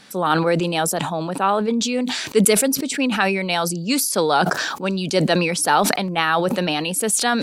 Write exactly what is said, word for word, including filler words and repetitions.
salon-worthy nails at home with Olive and June, the difference between how your nails used to look when you did them yourself and now with the Mani system